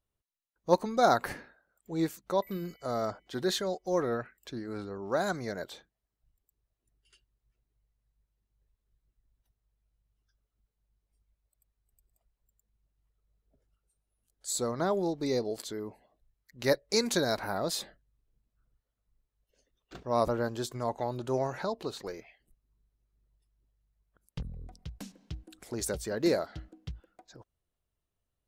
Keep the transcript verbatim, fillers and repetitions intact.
Welcome back. We've gotten a judicial order to use the RAM unit. So now we'll be able to get into that house rather than just knock on the door helplessly. At least that's the idea. So